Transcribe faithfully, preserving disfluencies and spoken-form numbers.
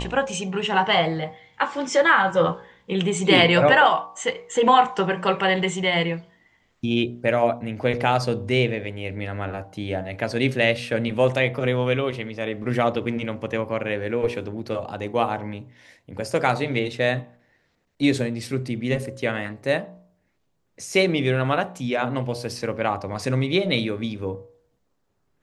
però ti si brucia la pelle. Ha funzionato il Sì, desiderio, però però se- sei morto per colpa del desiderio. Sì, però in quel caso deve venirmi una malattia. Nel caso di Flash, ogni volta che correvo veloce mi sarei bruciato, quindi non potevo correre veloce, ho dovuto adeguarmi. In questo caso, invece, io sono indistruttibile, effettivamente. Se mi viene una malattia, non posso essere operato, ma se non mi viene, io vivo.